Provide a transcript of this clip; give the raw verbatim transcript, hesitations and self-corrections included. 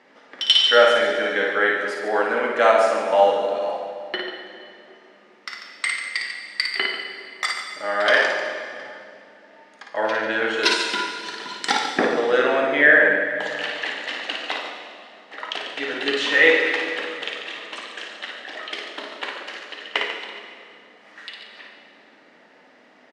Dressing is going to go great with this board. And then we've got some olive oil. Alright. All we're going to do is just put the lid on here and give it a good shake.